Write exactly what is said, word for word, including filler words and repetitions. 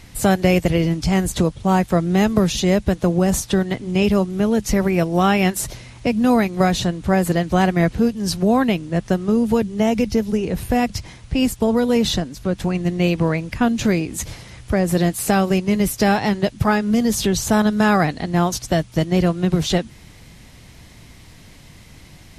Sunday that it intends to apply for membership at the Western NATO military alliance, ignoring Russian President Vladimir Putin's warning that the move would negatively affect peaceful relations between the neighboring countries. President Sauli Niinistö and Prime Minister Sanna Marin announced that the NATO membership